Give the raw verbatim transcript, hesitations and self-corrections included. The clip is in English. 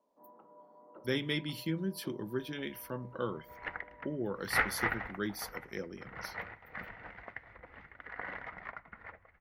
They may be humans who originate from Earth, or a specific race of aliens.